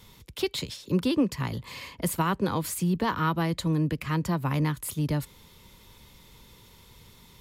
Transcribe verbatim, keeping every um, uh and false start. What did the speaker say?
Kitschig, im Gegenteil. Es warten auf Sie Bearbeitungen bekannter Weihnachtslieder.